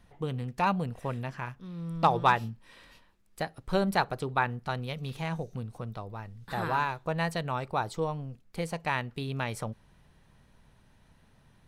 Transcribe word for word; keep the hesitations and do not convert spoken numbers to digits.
หมื่นถึงเก้าหมื่นคนนะคะต่อวันจะเพิ่มจากปัจจุบันตอนนี้มีแค่ หกหมื่น คนต่อวันแต่ว่าก็น่าจะน้อยกว่าช่วงเทศกาลปีใหม่สง